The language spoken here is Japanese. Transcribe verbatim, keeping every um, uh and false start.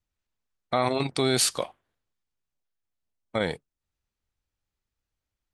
あ、本当ですか。はい。